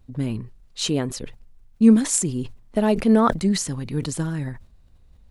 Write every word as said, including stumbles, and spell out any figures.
"Maine," she answered, "you must see that I cannot do so at your desire.